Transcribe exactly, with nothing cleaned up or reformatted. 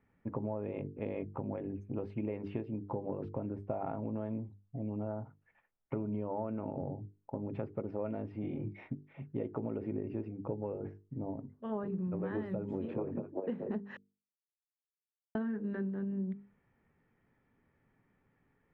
como de, eh, como el, los silencios incómodos cuando está uno en, en una reunión o con muchas personas y, y hay como los silencios incómodos. No, Ay, no me gustan mal, qué mucho. Ah, no, no, no.